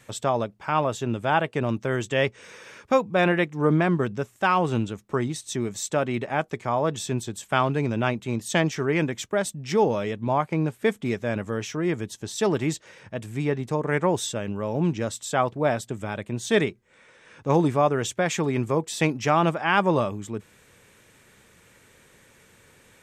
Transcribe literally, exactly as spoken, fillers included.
Apostolic Palace in the Vatican on Thursday, Pope Benedict remembered the thousands of priests who have studied at the college since its founding in the nineteenth century and expressed joy at marking the fiftieth anniversary of its facilities at Via di Torre Rossa in Rome, just southwest of Vatican City. The Holy Father especially invoked Saint John of Avila, whose